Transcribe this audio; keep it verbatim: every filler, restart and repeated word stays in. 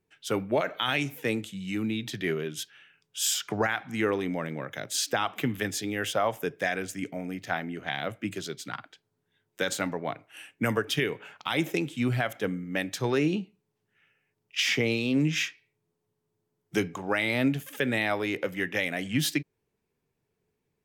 So what I think you need to do is scrap the early morning workouts. Stop convincing yourself that that is the only time you have, because it's not. That's number one. Number two, I think you have to mentally change the grand finale of your day. And I used to